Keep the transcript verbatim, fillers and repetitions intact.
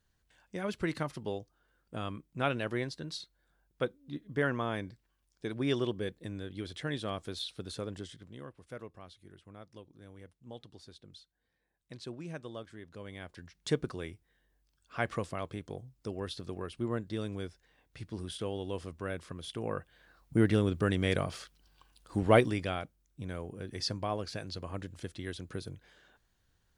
Yeah, I was pretty comfortable. Um, not in every instance, but bear in mind that we a little bit in the U S Attorney's Office for the Southern District of New York, we're federal prosecutors. We're not local. You know, we have multiple systems. And so we had the luxury of going after typically high-profile people, the worst of the worst. We weren't dealing with people who stole a loaf of bread from a store. We were dealing with Bernie Madoff, who rightly got, you know, a, a symbolic sentence of one hundred fifty years in prison.